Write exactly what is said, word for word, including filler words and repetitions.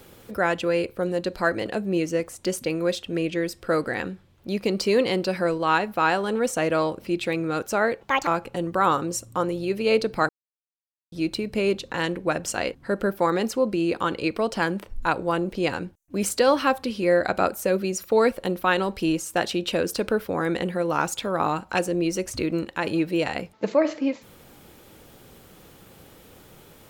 Graduate from the Department of Music's Distinguished Majors program. You can tune into her live violin recital featuring Mozart, Bartók, and Brahms on the U V A Department YouTube page and website. Her performance will be on April tenth at one p.m. We still have to hear about Sophie's fourth and final piece that she chose to perform in her last hurrah as a music student at U V A. The fourth piece